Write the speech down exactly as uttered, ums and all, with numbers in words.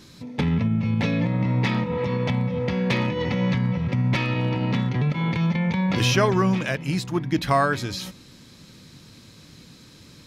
The showroom at Eastwood Guitars is